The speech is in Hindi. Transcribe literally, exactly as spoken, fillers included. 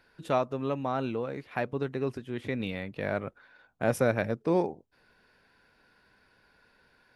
चाह तो मतलब मान लो एक हाइपोथेटिकल सिचुएशन ही है कि यार ऐसा है तो